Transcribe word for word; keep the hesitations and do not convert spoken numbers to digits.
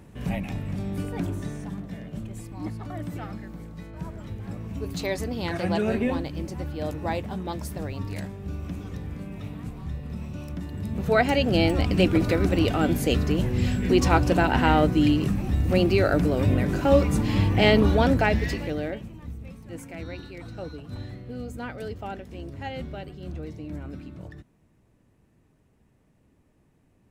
I know. It's like a soccer, like a small soccer, soccer field. With chairs in hand, they led Rogue One into the field right amongst the reindeer. Before heading in, they briefed everybody on safety. We talked about how the reindeer are blowing their coats, and one guy in particular, this guy right here, Toby, who's not really fond of being petted, but he enjoys being around the people.